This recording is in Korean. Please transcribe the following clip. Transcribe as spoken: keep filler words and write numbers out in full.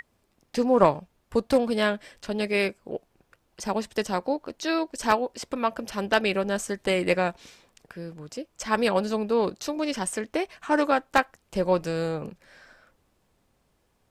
드물어. 보통 그냥 저녁에 자고 싶을 때 자고 쭉 자고 싶은 만큼 잔 다음에 일어났을 때 내가 그 뭐지? 잠이 어느 정도 충분히 잤을 때 하루가 딱 되거든.